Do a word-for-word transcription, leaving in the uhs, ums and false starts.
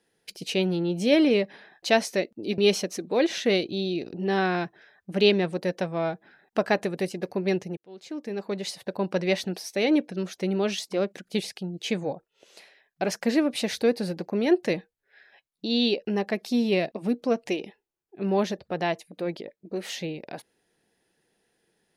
в течение недели, часто и месяц, и больше, и на время вот этого, пока ты вот эти документы не получил, ты находишься в таком подвешенном состоянии, потому что ты не можешь сделать практически ничего. Расскажи вообще, что это за документы и на какие выплаты может подать в итоге бывший.